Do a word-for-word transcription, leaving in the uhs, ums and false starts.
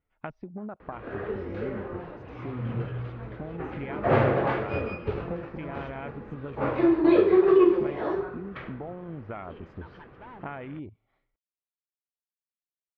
A segunda parte do exemplo seria como criar hábitos, como criar hábitos ajudados, mas bons hábitos. Aí